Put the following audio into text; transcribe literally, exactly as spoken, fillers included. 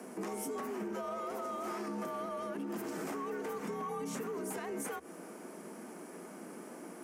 Uzun dağlar, durdu koşu sen